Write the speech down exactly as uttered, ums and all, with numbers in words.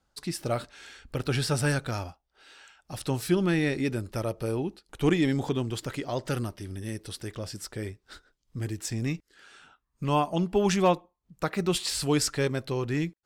strach, pretože sa zajakáva. A v tom filme je jeden terapeut, ktorý je mimochodom dosť taký alternatívny, nie je to z tej klasickej medicíny. No a on používal také dosť svojské metódy,